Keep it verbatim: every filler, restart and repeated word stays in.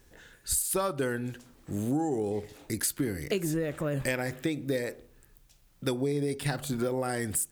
Southern rural experience. Exactly. And I think that the way they captured the lines